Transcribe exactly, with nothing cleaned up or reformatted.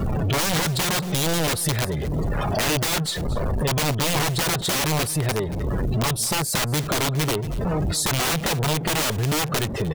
ଦୁଇ ହଜାର ତିନି ମସିହାରେ ଅଲଗାଜ ଏବଂ ଦୁଇ ହଜାର ଚାରି ମସିହାରେ ମୁଝସେ ଶାଦି କରୋଗିରେ ସେ ନାୟିକା ଭୂମିକାରେ ଅଭିନୟ କରିଥିଲେ।